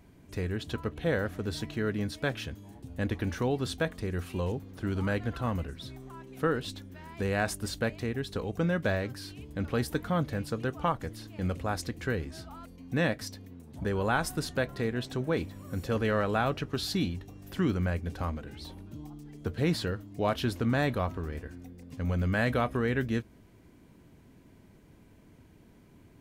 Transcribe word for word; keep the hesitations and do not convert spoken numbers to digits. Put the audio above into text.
spectators to prepare for the security inspection and to control the spectator flow through the magnetometers. First, they asked the spectators to open their bags and place the contents of their pockets in the plastic trays. Next, they will ask the spectators to wait until they are allowed to proceed through the magnetometers. The pacer watches the mag operator, and when the mag operator gives